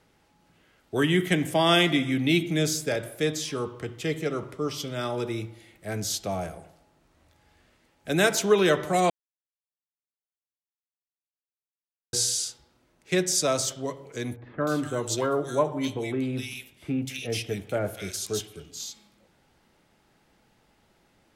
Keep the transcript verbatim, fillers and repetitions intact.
where you can find a uniqueness that fits your particular personality and style. And that's really a problem. This hits us in terms of where what we believe, teach, and confess as Christians.